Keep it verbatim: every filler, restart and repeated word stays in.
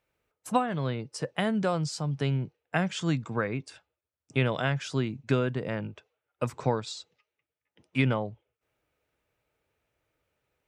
Finally, to end on something actually great, you know, actually good, and of course, you know,